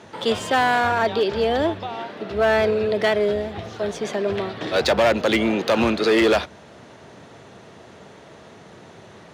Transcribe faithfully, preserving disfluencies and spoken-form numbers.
Kisah adik dia, Tuan Negara Puan Sri Saloma. Cabaran paling utama untuk saya ialah